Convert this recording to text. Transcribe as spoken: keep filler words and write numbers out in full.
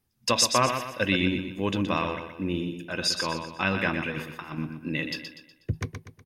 Dosbarth yr un fod yn fawr ni yr ysgol ail ganrif am nid.